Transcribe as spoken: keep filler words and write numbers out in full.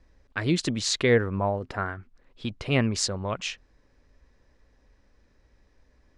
I used to be scared of him all the time. He'd tan me so much.